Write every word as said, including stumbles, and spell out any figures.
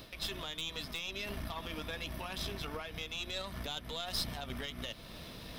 My name is Damien. Call me with any questions or write me an email. God bless. Have a great day.